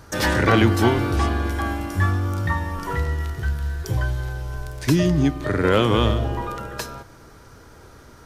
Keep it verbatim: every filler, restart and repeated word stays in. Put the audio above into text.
про любовь. Ты не права.